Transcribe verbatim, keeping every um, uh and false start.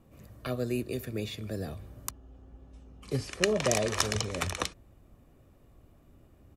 I will leave information below. It's four bags in here.